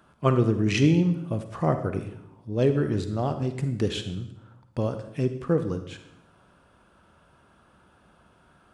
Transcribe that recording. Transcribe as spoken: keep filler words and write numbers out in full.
Under the regime of property, labor is not a condition, but a privilege.